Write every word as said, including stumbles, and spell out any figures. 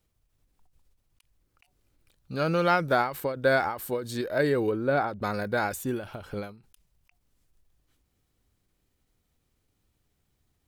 Nyɔnu la da afɔ ɖe afɔ dzi eye wòlé agbalẽ ɖe asi le xexlẽm.